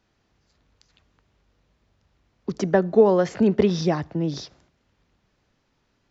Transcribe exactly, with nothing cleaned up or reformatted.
у тебя голос неприятный